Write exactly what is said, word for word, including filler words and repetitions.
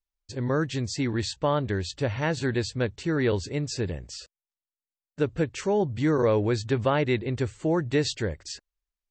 emergency responders to hazardous materials incidents. The Patrol Bureau was divided into four districts: